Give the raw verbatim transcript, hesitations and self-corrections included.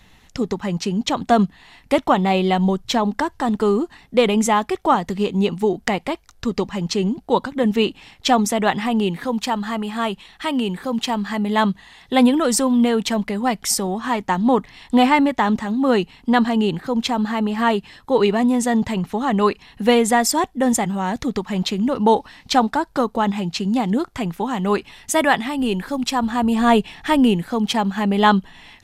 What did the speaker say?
thủ tục hành chính trọng tâm. Kết quả này là một trong các căn cứ để đánh giá kết quả thực hiện nhiệm vụ cải cách thủ tục hành chính của các đơn vị trong giai đoạn hai nghìn không trăm hai mươi hai đến hai nghìn không trăm hai mươi lăm, là những nội dung nêu trong kế hoạch số hai tám mốt ngày hai mươi tám tháng mười năm hai nghìn không trăm hai mươi hai của Ủy ban Nhân dân thành phố Hà Nội về rà soát đơn giản hóa thủ tục hành chính nội bộ trong các cơ quan hành chính nhà nước thành phố Hà Nội giai đoạn hai nghìn không trăm hai mươi hai đến hai nghìn không trăm hai mươi lăm.